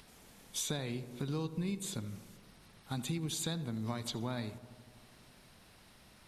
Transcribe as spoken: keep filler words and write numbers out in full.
Say, the Lord needs them, and he will send them right away.